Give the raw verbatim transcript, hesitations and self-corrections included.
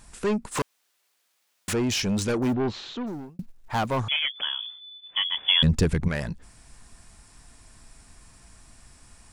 think for innovations that we will soon have a scientific man.